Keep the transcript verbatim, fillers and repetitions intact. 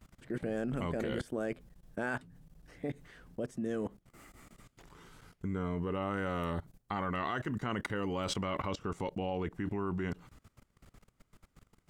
fan. I'm okay. kind of just like, ah, what's new? No, but I, uh, I don't know. I could kind of care less about Husker football. Like, people were being...